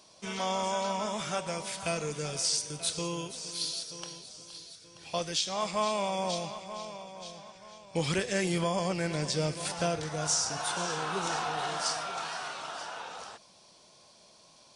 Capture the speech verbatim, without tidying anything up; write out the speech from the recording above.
ما هدف در دست توست پادشاه ها، مهر ایوان نجف در دست توست.